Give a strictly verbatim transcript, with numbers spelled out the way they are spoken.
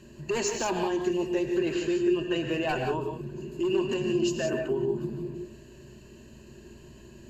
desse tamanho, que não tem prefeito, não tem vereador e não tem Ministério Público.